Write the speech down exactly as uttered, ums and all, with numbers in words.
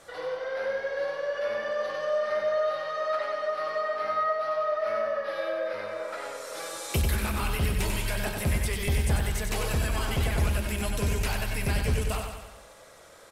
ിലെ ചാലിച്ച കോലത്തെ മാനിക്കാൻ കൊല്ലത്തിനൊത്തൊരു കാലത്തിനായൊരു